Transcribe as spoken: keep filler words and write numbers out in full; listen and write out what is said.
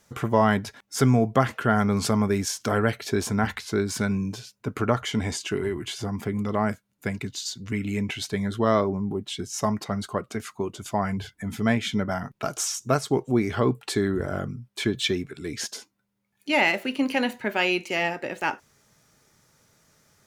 provide some more background on some of these directors and actors and the production history, which is something that I think is really interesting as well, and which is sometimes quite difficult to find information about. That's that's what we hope to um, to achieve, at least. Yeah, if we can kind of provide yeah, a bit of that